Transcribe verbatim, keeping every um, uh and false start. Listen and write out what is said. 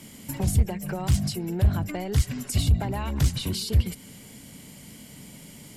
On s'est d'accord, tu me rappelles. Si je suis pas là, je suis chez Christine.